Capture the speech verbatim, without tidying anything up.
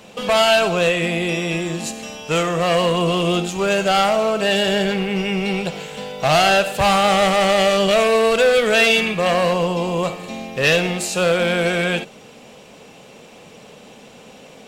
Byways, the roads without end, I followed a rainbow in search